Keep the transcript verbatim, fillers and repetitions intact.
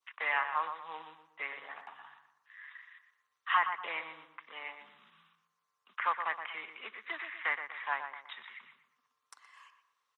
their household, their hard-earned um, property. It's just sad sight to see.